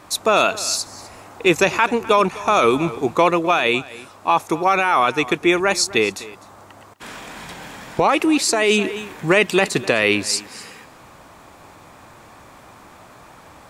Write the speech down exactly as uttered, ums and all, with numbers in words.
Spurs. If they hadn't gone home or gone away, after one hour they could be arrested. Why do we say red letter days?